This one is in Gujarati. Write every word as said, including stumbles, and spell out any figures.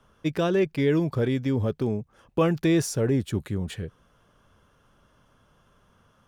ગઈકાલે કેળું ખરીદ્યું હતું પણ તે સડી ચૂક્યું છે.